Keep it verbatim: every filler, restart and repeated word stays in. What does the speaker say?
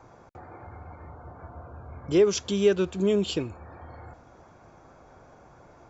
Девушки едут в Мюнхен.